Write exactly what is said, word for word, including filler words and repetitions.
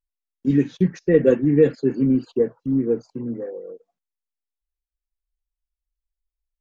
Il succède à diverses initiatives similaires.